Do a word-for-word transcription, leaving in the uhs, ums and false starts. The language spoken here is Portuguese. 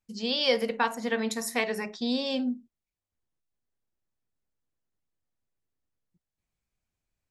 dias, ele passa geralmente as férias aqui.